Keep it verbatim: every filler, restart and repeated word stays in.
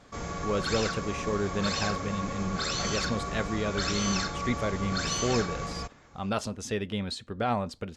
was relatively shorter than it has been in, in I guess most every other game, Street Fighter game before this. Um, that's not to say the game is super balanced, but it's